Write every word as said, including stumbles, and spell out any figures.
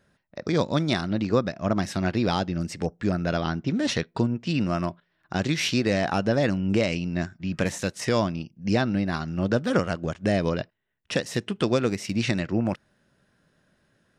Io ogni anno dico, vabbè, oramai sono arrivati, non si può più andare avanti, invece continuano a riuscire ad avere un gain di prestazioni di anno in anno davvero ragguardevole. Cioè, se tutto quello che si dice nel rumor